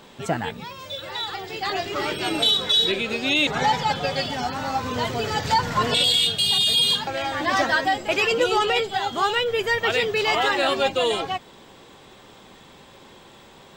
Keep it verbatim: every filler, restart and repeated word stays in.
জানান। এটা কিন্তু গভর্নমেন্ট গভর্নমেন্ট রিজার্ভেশন বিলের জন্য হবে তো।